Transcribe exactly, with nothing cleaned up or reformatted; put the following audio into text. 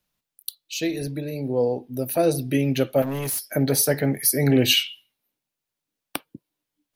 She is bilingual, the first being Japanese and the second is English.